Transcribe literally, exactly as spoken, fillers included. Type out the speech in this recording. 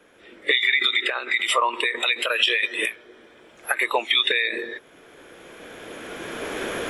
e il grido di tanti di fronte alle tragedie, anche compiute